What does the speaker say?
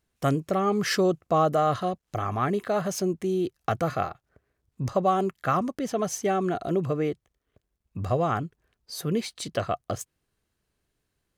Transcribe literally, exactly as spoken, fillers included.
तन्त्रांशोत्पादाः प्रामाणिकाः सन्ति अतः भवान् कामपि समस्यां न अनुभवेत्, भवान् सुनिश्चितः अस्ति।